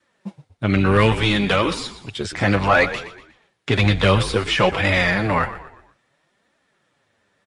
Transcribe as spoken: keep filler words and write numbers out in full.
a Monrovian dose, which is kind of like getting a dose of Chopin or